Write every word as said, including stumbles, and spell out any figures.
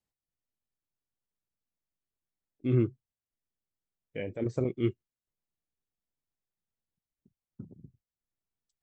مهم. يعني انت مثلا. مم.